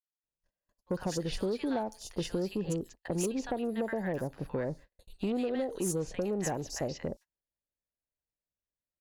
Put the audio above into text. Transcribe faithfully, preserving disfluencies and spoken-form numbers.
Recover the skills you lost, the skills you hate, and maybe some you've never heard of before. You name it, we will sing and dance about it.